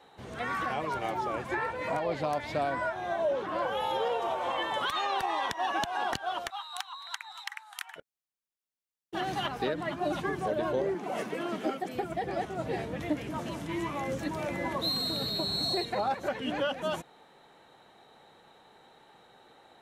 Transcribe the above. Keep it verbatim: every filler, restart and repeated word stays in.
That was an offside. That was offside. Tim, forty-four.